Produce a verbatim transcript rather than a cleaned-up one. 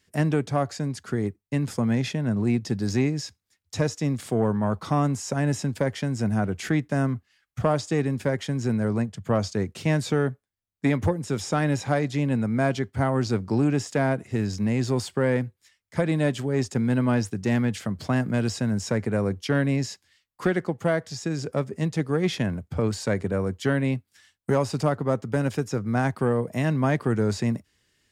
Endotoxins create inflammation and lead to disease. Testing for Marcon sinus infections and how to treat them. Prostate infections and their link to prostate cancer. The importance of sinus hygiene and the magic powers of Glutastat, his nasal spray. Cutting-edge ways to minimize the damage from plant medicine and psychedelic journeys. Critical practices of integration post-psychedelic journey. We also talk about the benefits of macro and microdosing.